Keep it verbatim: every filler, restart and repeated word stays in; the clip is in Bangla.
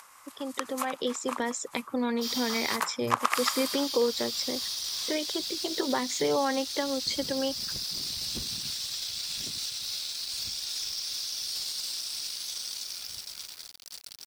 কিন্তু তোমার এসি বাস এখন অনেক ধরনের আছে, তারপর স্লিপিং কোচ আছে। তো এই ক্ষেত্রে কিন্তু বাসেও অনেকটা হচ্ছে তুমি